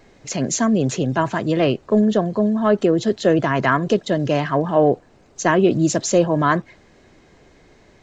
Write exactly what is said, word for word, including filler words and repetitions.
疫情三年前爆發以嚟，公眾公開叫出最大膽激進嘅口號。十一月二十四號晚，